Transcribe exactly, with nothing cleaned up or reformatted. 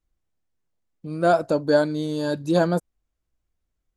لا، طب يعني اديها مثلا.